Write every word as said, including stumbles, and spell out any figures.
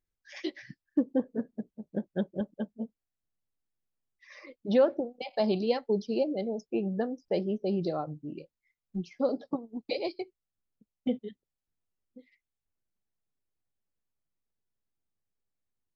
जो तुमने पहेलियां पूछी है मैंने उसके एकदम सही सही जवाब दिए। जो तुमने